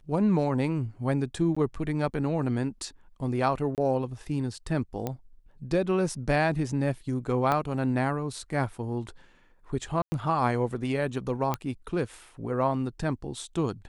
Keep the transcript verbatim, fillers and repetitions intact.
One morning, when the two were putting up an ornament on the outer wall of Athena's temple, Daedalus bade his nephew go out on a narrow scaffold which hung high over the edge of the rocky cliff whereon the temple stood.